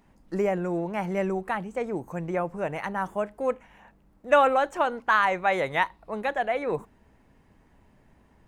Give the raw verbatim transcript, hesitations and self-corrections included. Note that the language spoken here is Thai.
เรียนรู้ไงเรียนรู้การที่จะอยู่คนเดียวเผื่อในอนาคตกูโดนรถชนตายไปอย่างเงี้ยมันก็จะได้อยู่